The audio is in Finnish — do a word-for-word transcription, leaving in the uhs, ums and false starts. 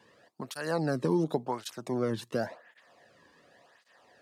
Mutta se on jännä, että ulkopuolista tulee sitä